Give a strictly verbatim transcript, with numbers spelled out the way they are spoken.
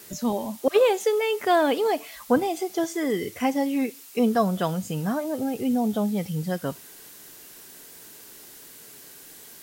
没错，我也是那个，因为我那次就是开车去运动中心，然后因为因为运动中心的停车格